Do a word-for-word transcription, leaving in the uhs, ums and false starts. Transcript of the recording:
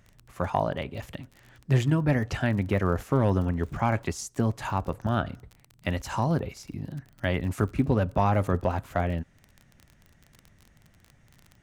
for holiday gifting. There's no better time to get a referral than when your product is still top of mind and it's holiday season, right? And for people that bought over Black Friday,